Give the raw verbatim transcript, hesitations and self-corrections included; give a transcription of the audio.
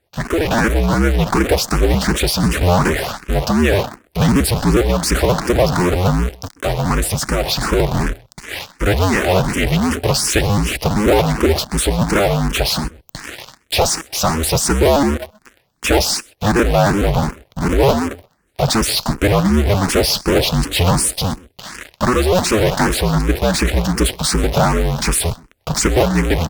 Vykonávání několika stylových succesových vládek na to měla nejvíce původního psychologa Thomas Gordon a humanistická psychologie. Rodině ale v jiných prostředích to bývá několik způsobů trávání času. Čas sám se sebou, čas moderování nebo budování a čas skupinový nebo čas společných činností. Pro rozvoj člověka jsou nezbytné všechny tyto způsoby trávání času. Potřeba někdy